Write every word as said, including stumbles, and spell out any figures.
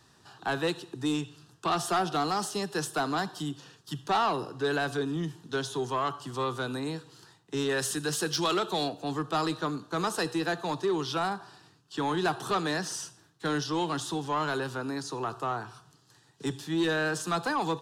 avec des passages dans l'Ancien Testament qui, qui parlent de la venue d'un sauveur qui va venir. Et c'est de cette joie-là qu'on, qu'on veut parler. Comme, comment ça a été raconté aux gens qui ont eu la promesse qu'un jour, un sauveur allait venir sur la terre. Et puis, euh, ce matin, on va